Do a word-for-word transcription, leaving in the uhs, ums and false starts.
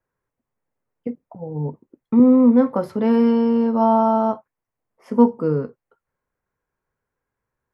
結構、うーん、なんかそれはすごく